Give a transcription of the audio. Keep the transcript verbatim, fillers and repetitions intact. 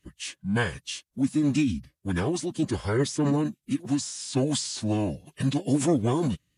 Much match with Indeed. When I was looking to hire someone, it was so slow and overwhelming.